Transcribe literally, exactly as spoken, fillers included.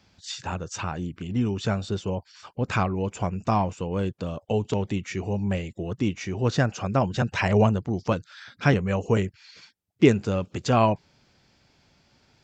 其他的差异比，例如像是说我塔罗传到所谓的欧洲地区或美国地区，或像传到我们像台湾的部分，它有没有会变得比较